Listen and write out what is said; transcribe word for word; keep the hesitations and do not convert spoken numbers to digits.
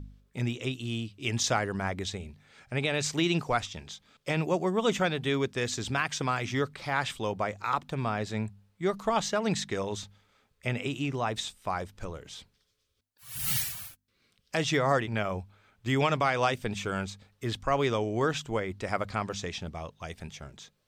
in the A E Insider magazine. And again, it's leading questions. And what we're really trying to do with this is maximize your cash flow by optimizing your cross-selling skills and A E Life's five pillars. As you already know, do you want to buy life insurance is probably the worst way to have a conversation about life insurance.